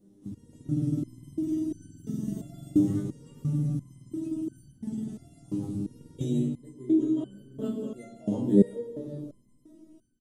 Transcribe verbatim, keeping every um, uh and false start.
มี